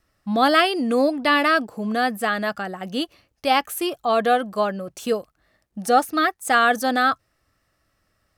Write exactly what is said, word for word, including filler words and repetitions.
मलाई नोक डाँडा घुम्न जानका लागि ट्याक्सी अर्डर गर्नु थियो जसमा चारजना